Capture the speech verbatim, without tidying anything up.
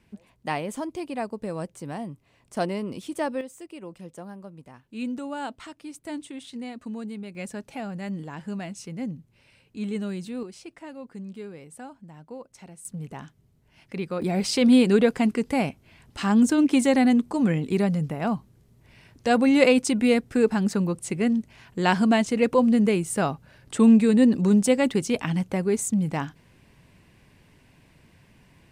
나의 선택이라고 배웠지만 저는 히잡을 쓰기로 결정한 겁니다. 인도와 파키스탄 출신의 부모님에게서 태어난 라흐만 씨는 일리노이주 시카고 근교에서 나고 자랐습니다. 그리고 열심히 노력한 끝에 방송 기자라는 꿈을 이뤘는데요. 더블유 에이치 비 에프 방송국 측은 라흐만 씨를 뽑는 데 있어 종교는 문제가 되지 않았다고 했습니다.